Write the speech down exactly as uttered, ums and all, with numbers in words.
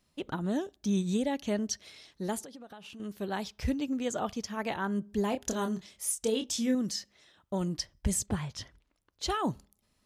Hebamme, die jeder kennt. Lasst euch überraschen, vielleicht kündigen wir es auch die Tage an. Bleibt dran, stay tuned und bis bald. Ciao!